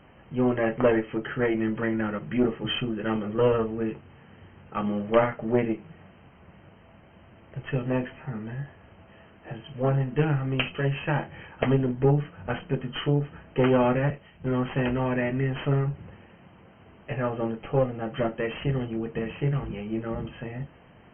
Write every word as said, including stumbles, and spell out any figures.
you and Athletic for creating and bringing out a beautiful shoe that I'm in love with. I'm going to rock with it. Until next time, man. That's one and done. I mean, straight shot. I'm in the booth. I spit the truth. Gave all that. You know what I'm saying? All that and then some. And I was on the toilet and I dropped that shit on you with that shit on you. You know what I'm saying?